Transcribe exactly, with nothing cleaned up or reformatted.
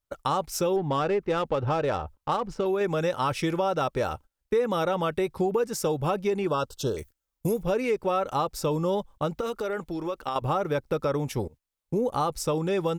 આપ સૌ મારે ત્યાં પધાર્યા, આપ સૌએ મને આશીર્વાદ આપ્યા, તે મારા માટે ખૂબ જ સૌભાગ્યની વાત છે. હું ફરી એકવાર આપ સૌનો અંતઃકરણપૂર્વક આભાર વ્યક્ત કરું છું. હું આપ સૌને વંદન